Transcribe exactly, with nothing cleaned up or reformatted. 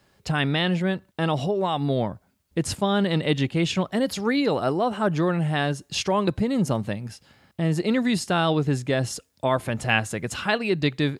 time management, and a whole lot more. It's fun and educational, and it's real. I love how Jordan has strong opinions on things, and his interview style with his guests are fantastic. It's highly addictive,